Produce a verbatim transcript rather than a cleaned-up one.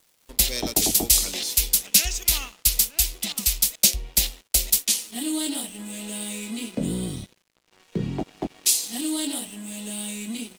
Fela the vocalist.